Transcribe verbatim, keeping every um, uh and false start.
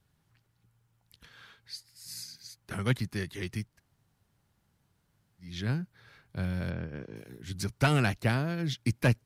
C'est un gars qui, était, qui a été intelligent, euh, je veux dire, dans la cage, était